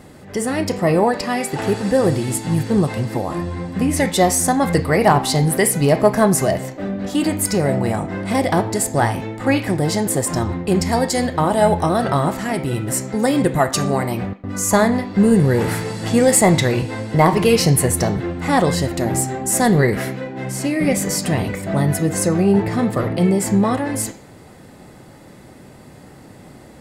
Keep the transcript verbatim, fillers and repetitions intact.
designed to prioritize the capabilities you've been looking for. These are just some of the great options this vehicle comes with: heated steering wheel, head-up display, pre-collision system, intelligent auto on-off high beams, lane departure warning, sun, moon roof, keyless entry, navigation system, paddle shifters, sunroof. Serious strength blends with serene comfort in this modern